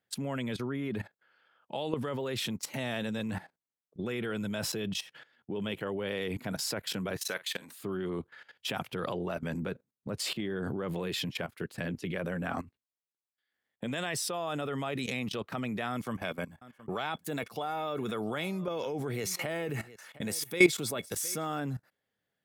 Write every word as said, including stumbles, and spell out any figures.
this morning as I read all of Revelation ten, and then later in the message, we'll make our way kind of section by section through chapter eleven. But let's hear Revelation chapter ten together now. And then I saw another mighty angel coming down from heaven, wrapped in a cloud with a rainbow over his head, and his face was like the sun.